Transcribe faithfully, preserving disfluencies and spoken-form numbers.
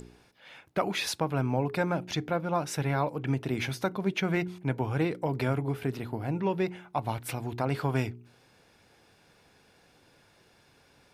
Ta už s Pavlem Molkem připravila seriál o Dmitriji Šostakovičovi nebo hry o Georgu Friedrichu Händlovi a Václavu Talichovi.